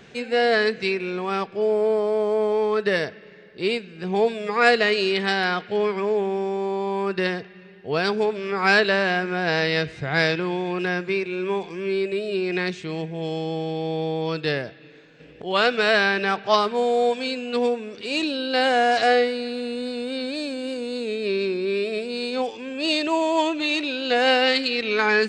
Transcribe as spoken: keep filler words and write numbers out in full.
ذات الوقود إذ هم عليها قعود وهم على ما يفعلون بالمؤمنين شهود وما نقموا منهم إلا أن يؤمنوا بالله العزيز